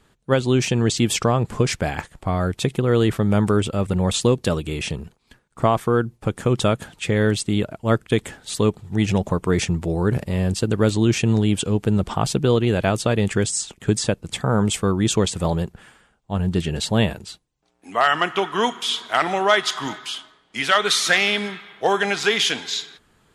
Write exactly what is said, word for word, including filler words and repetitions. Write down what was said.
The resolution received strong pushback, particularly from members of the North Slope delegation. Crawford Pakotuk chairs the Arctic Slope Regional Corporation Board and said the resolution leaves open the possibility that outside interests could set the terms for resource development on indigenous lands. Environmental groups, animal rights groups, these are the same organizations.